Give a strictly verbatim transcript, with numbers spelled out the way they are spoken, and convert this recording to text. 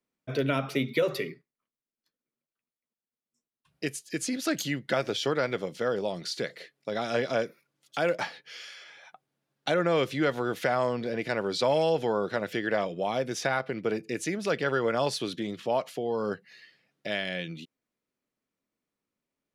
did not plead guilty. It's it seems like you got the short end of a very long stick. Like I I I, I don't know if you ever found any kind of resolve or kind of figured out why this happened, but it, it seems like everyone else was being fought for, and